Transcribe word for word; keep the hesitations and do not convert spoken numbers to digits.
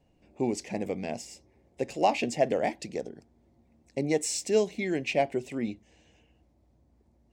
who was kind of a mess. The Colossians had their act together. And yet still here in chapter three,